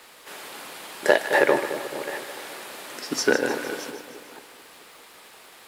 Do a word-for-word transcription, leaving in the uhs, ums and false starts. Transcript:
That pedal. This is a